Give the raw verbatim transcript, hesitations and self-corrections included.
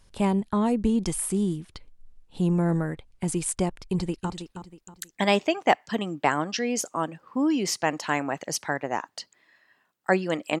"Can I be deceived?" he murmured as he stepped into the up. And I think that putting boundaries on who you spend time with is part of that. Are you an